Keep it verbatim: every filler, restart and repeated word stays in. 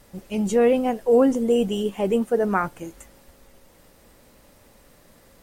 injuring an old lady heading for the market.